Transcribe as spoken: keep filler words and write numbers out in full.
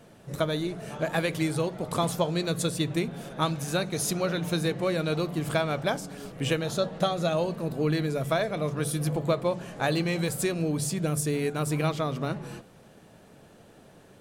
Travailler avec les autres pour transformer notre société en me disant que si moi je le faisais pas, il y en a d'autres qui le feraient à ma place. Puis j'aimais ça de temps à autre contrôler mes affaires. Alors je me suis dit pourquoi pas aller m'investir moi aussi dans ces, dans ces grands changements.